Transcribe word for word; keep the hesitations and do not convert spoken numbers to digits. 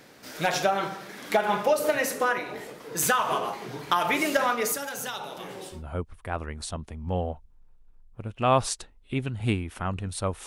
Znači da vam, kad vam postane sparing zabava, a vidim da vam je sada zabava. In the hope of gathering something more, but at last even he found himself